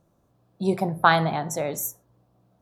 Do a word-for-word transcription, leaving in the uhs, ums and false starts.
you can find the answers.